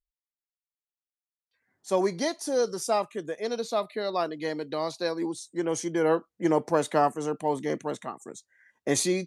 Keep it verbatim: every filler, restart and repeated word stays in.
So we get to the South the end of the South Carolina game, and Dawn Staley was, you know, she did her, you know, press conference, her post game press conference, and she